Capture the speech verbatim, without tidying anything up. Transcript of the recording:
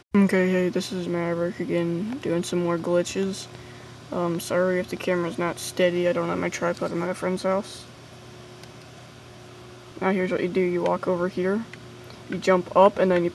Okay, hey, this is Maverick again, doing some more glitches. Um, sorry if the camera's not steady, I don't have my tripod at my friend's house. Now here's what you do, you walk over here, you jump up, and then you